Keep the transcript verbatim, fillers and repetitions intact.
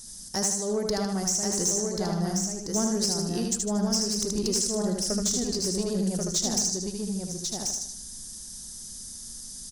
As lower down my sight descendeth, wonders on each one cease to be distorted from chin to the beginning of the chest, to the beginning of the chest.